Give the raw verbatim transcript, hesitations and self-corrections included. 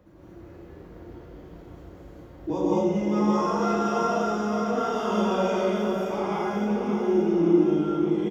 وهم